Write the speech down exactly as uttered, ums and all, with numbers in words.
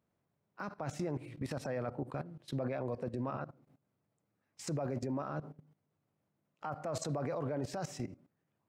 Apa sih yang bisa saya lakukan sebagai anggota jemaat, sebagai jemaat, atau sebagai organisasi